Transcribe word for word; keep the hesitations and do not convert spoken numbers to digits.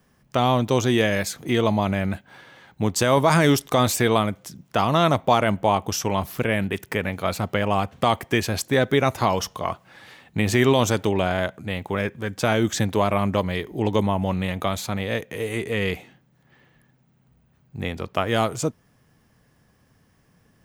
Tämä on tosi jees, ilmanen, mutta se on vähän just kans sillä että tämä on aina parempaa, kun sulla on friendit, kenen kanssa pelaat taktisesti ja pidät hauskaa. Niin silloin se tulee, niin kun et, et sä yksin tuo randomi ulkomaanmonnien kanssa, niin ei, ei, ei. Niin tota, ja sä